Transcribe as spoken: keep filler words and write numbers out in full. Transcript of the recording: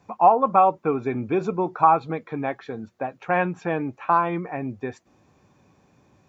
all about those invisible cosmic connections that transcend time and distance.